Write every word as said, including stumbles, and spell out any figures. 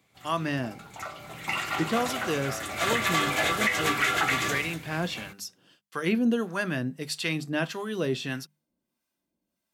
Amen. Because of this, Elohim gave them over to degrading passions, for even their women exchanged natural relations